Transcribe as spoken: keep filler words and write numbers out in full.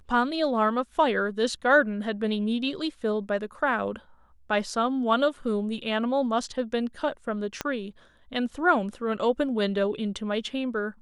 Upon the alarm of fire, this garden had been immediately filled by the crowd, by some one of whom the animal must have been cut from the tree and thrown through an open window into my chamber.